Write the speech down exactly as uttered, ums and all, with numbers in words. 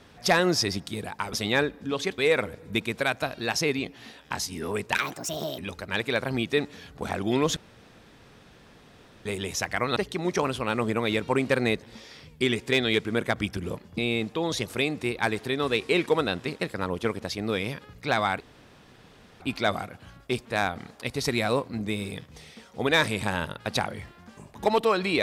chance siquiera a señal. Lo cierto ver de qué trata la serie ha sido vetado. Entonces, los canales que la transmiten, pues algunos le, le sacaron la... Es que muchos venezolanos vieron ayer por internet el estreno y el primer capítulo. Entonces, frente al estreno de El Comandante, el Canal ocho lo que está haciendo es clavar y clavar esta, este seriado de homenajes a, a Chávez. Como todo el día.